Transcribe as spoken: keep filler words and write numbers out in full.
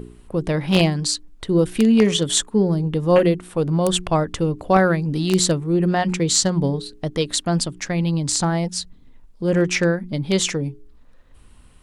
with their hands, to a few years of schooling devoted for the most part to acquiring the use of rudimentary symbols at the expense of training in science, literature, and history.